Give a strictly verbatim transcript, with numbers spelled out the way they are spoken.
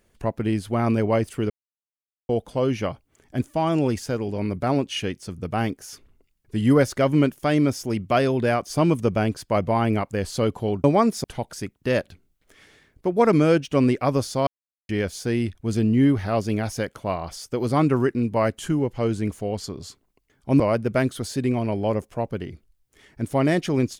Properties wound their way through the foreclosure and finally settled on the balance sheets of the banks. The U S government famously bailed out some of the banks by buying up their so-called once toxic debt. But what emerged on the other side of the G F C was a new housing asset class that was underwritten by two opposing forces. On the side, the banks were sitting on a lot of property, and financial institutions